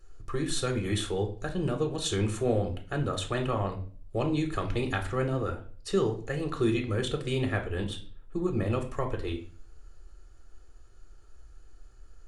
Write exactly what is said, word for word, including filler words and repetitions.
proved so useful that another was soon formed, and thus went on, one new company after another, till they included most of the inhabitants who were men of property.